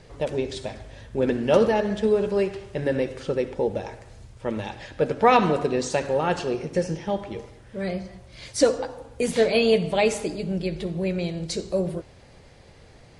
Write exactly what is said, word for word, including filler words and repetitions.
that we expect. Women know that intuitively, and then they so they pull back from that. But the problem with it is psychologically, it doesn't help you. Right. So is there any advice that you can give to women to over